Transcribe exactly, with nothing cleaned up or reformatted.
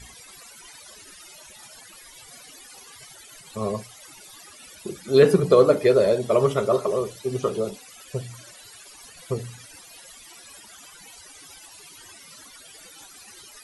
اه لسه كنت اقول لك كده، يعني طالما شغال خلاص سيبه شغال.